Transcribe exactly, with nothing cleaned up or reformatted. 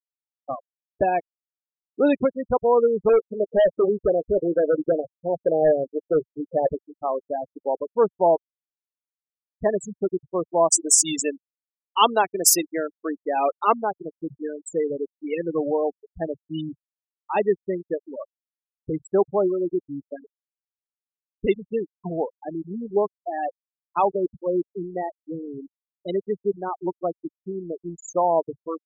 um, back. Really quickly, a couple other results from across the weekend. I can't believe I've already done a half an hour on just those three topics in college basketball. But first of all, Tennessee took its first loss of the season. I'm not going to sit here and freak out. I'm not going to sit here and say that it's the end of the world for Tennessee. I just think that, look, they still play really good defense. They just didn't score. I mean, you look at how they played in that game, and it just did not look like the team that we saw the first